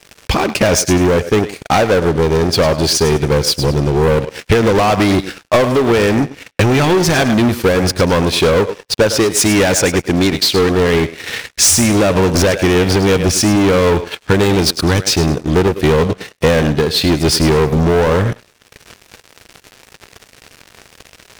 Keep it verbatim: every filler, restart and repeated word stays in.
podcast studio I think I've ever been in, so I'll just say the best one in the world, here in the lobby of the Wynn. And we always have new friends come on the show, especially at C E S. I get to meet extraordinary C-level executives, and we have the C E O. Her name is Gretchen Littlefield, and she is the C E O of More.